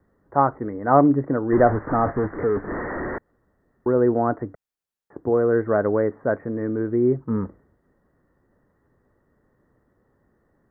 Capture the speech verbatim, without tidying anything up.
talk to me. And I'm just going to read out the synopsis because I really want to get spoilers right away. It's such a new movie. Mm.